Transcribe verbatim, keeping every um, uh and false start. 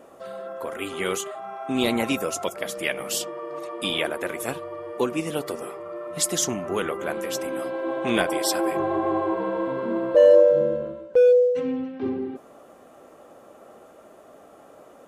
corrillos, ni añadidos podcastianos. Y al aterrizar, olvídelo todo. Este es un vuelo clandestino. Nadie sabe.